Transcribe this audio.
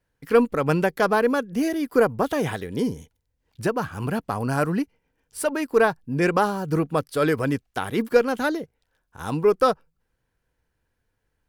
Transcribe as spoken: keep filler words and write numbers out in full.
कार्यक्रम प्रबन्धकका बारेमा धेरै कुरा बताइहाल्यो नि। जब हाम्रा पाहुनाहरूले सबै कुरा निर्बाध रूपमा चल्यो भनी तारिफ गर्न थाले, हाम्रो त